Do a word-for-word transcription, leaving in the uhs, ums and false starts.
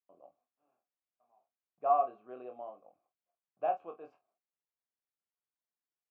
God is really among them. That's what this